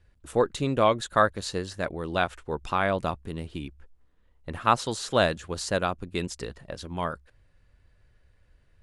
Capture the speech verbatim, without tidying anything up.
Fourteen dogs' carcasses that were left were piled up in a heap, and Hassel's sledge was set up against it as a mark.